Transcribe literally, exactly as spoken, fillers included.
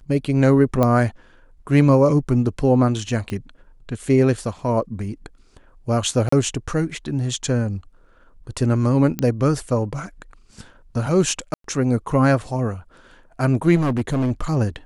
Making no reply, Grimaud opened the poor man's jacket to feel if the heart beat, whilst the host approached in his turn. But in a moment they both fell back, the host uttering a cry of horror, and Grimaud becoming pallid.